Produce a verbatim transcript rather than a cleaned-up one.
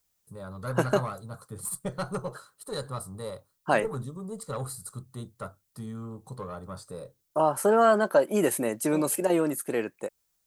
ね、あの、だいぶ仲間いなくてですね、あの、一人やってますんで、はい。全部自分で一からオフィス作っていったっていうことがありまして、ああ、それはなんかいいですね。自分の好きなように作れるって。